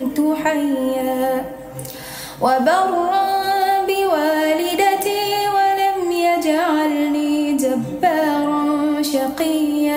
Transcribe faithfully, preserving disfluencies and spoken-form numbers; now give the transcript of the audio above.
حيا وبرا بوالدتي ولم يجعلني جبارا شقيا.